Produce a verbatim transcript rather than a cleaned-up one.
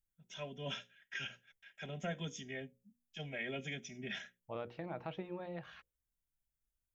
差不多可可能再过几年就没了这个景点。我的天呐，它是因为